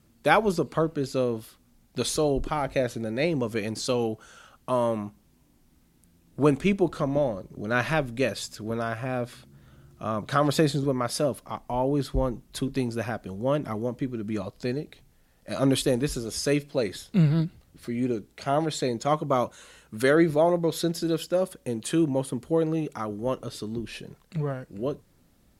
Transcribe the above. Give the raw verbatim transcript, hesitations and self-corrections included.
that was the purpose of the Soul Podcast and the name of it. And so um, when people come on, when I have guests, when I have um, conversations with myself, I always want two things to happen. One, I want people to be authentic and understand this is a safe place mm-hmm. for you to conversate and talk about very vulnerable, sensitive stuff. And two, most importantly, I want a solution. Right. What